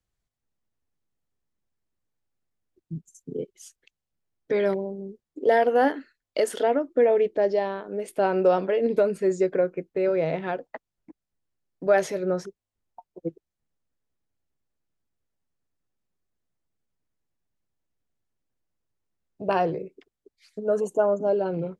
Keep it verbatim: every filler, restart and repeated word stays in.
Así es. Pero la verdad es raro, pero ahorita ya me está dando hambre, entonces yo creo que te voy a dejar. Voy a hacer, no sé. Dale, nos estamos hablando.